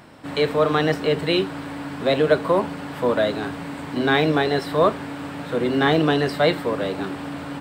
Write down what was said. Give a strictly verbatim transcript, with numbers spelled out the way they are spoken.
ए four minus ए three value रखो four आएगा, nine minus four sorry nine minus five four आएगा।